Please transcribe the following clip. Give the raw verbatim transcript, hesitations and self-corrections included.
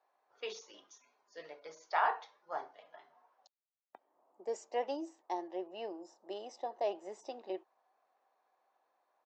fish seeds. So let us start one by one. The studies and reviews based on the existing literature